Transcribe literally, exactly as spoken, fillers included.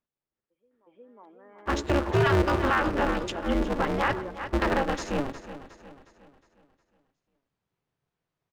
Estructura normal de mitja dins guanyat a gradació.